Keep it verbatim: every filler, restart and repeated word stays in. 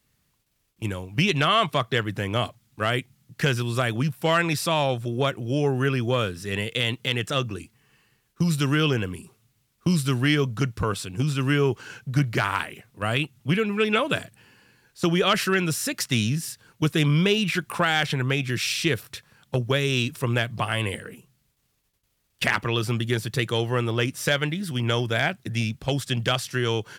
You know, Vietnam fucked everything up, right? Because it was like we finally saw what war really was, and it, and and it's ugly. Who's the real enemy? Who's the real good person? Who's the real good guy, right? We don't really know that. So we usher in the sixties with a major crash and a major shift away from that binary. Capitalism begins to take over in the late seventies. We know that. The post-industrial